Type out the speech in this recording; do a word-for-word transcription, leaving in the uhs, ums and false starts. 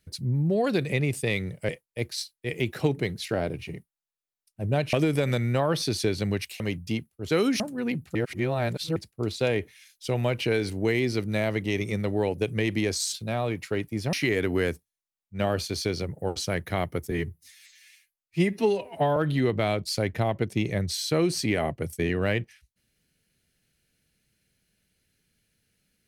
It's more than anything a, a coping strategy. I'm not sure, other than the narcissism, which can be deep. Those don't really feel per se so much as ways of navigating in the world that may be a personality trait. These are associated with narcissism or psychopathy. People argue about psychopathy and sociopathy, right?